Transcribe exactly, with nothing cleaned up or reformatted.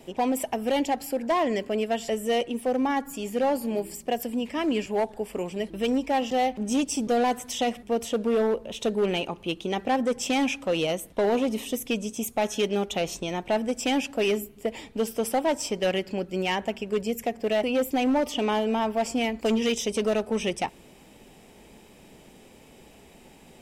Pomysł wręcz absurdalny, ponieważ z informacji, z rozmów z pracownikami żłobków różnych wynika, że dzieci do lat trzech potrzebują szczególnej opieki. Naprawdę ciężko jest położyć wszystkie dzieci spać jednocześnie. Naprawdę ciężko jest dostosować się do rytmu dnia takiego dziecka, które jest najmłodsze, ma, ma właśnie poniżej trzeciego roku życia.